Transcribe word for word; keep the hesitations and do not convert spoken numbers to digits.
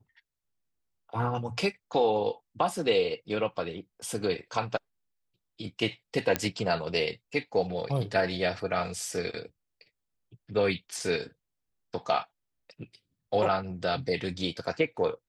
ああ、もう結構、バスでヨーロッパですぐ簡単に行けてた時期なので、結構もうイはい。タリア、フランス、ドイツとか、オあ、ランダ、ベルギーとか結構